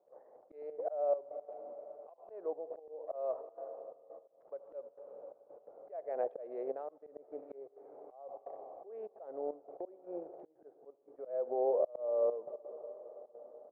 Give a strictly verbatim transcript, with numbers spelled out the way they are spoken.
कि अपने लोगों को आ, मतलब क्या कहना चाहिए, इनाम देने के लिए आप कोई कानून, कोई चीज़ इस मुल्क की जो है वो